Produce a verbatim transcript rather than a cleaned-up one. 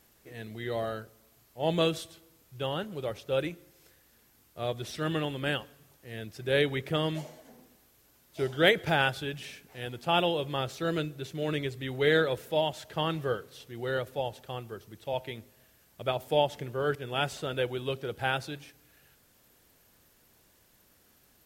And we are almost done with our study of the Sermon on the Mount. And today we come to a great passage, and the title of my sermon this morning is Beware of False Converts. Beware of False Converts. We'll be talking about false conversion. Last Sunday we looked at a passage